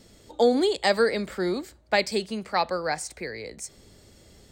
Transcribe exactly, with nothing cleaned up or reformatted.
Only ever improve by taking proper rest periods.